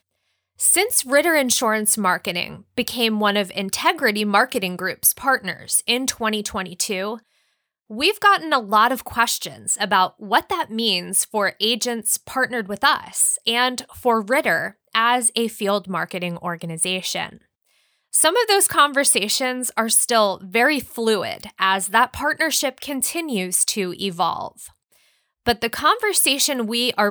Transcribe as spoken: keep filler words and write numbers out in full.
Since Ritter Insurance Marketing became one of Integrity Marketing Group's partners in twenty twenty-two, we've gotten a lot of questions about what that means for agents partnered with us and for Ritter as a field marketing organization. Some of those conversations are still very fluid as that partnership continues to evolve. But the conversation we are